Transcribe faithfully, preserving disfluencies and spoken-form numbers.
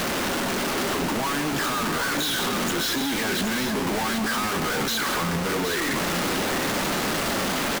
Blind convents. The city has many blind convents from the Middle Age.